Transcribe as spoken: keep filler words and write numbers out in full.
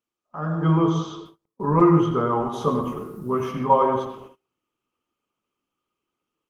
Angelus Rosedale Cemetery, where she lies